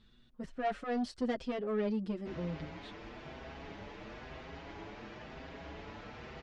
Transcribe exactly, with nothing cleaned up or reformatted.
with reference to that he had already given orders.